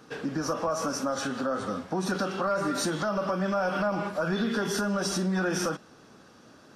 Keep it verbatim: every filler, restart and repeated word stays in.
и безопасность наших граждан. Пусть этот праздник всегда напоминает нам о великой ценности мира и согласия.